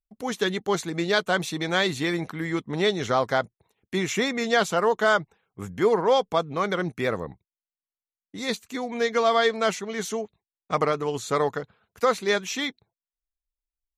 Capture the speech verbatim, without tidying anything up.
Пусть они после меня там семена и зелень клюют, мне не жалко. Пиши меня, сорока, в бюро под номером первым. — Есть-таки умная голова и в нашем лесу, — обрадовался сорока. — Кто следующий?